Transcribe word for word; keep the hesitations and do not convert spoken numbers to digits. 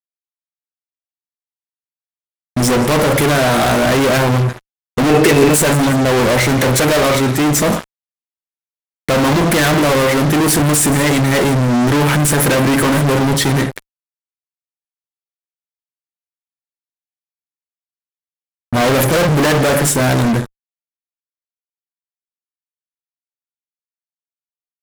نظبطها كده على اي قهوة. ممكن مثلا لو الارجنتين، انت بتشجع الارجنتين صح؟ طب ما ممكن يا عم لو الارجنتين وصل نص نهائي نهائي نروح نسافر امريكا ونحضر الماتش هناك. ما هيبقى في ثلاث بلاد بقى كاس العالم ده.